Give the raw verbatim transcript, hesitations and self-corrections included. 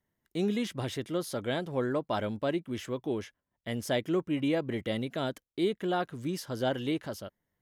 English भाशेंतलो सगळ्यांत व्हडलो पारंपारीक विश्वकोश, एनसायक्लोपीडिया ब्रिटॅनिकांत एक लाख वीस हजार लेख आसात.